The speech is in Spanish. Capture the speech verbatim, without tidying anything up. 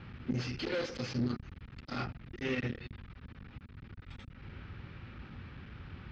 ni siquiera esta semana. Ah, eh,